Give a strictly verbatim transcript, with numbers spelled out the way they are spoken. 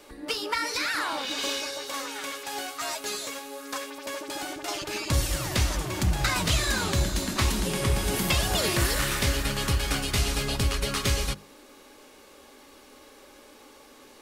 Be my love.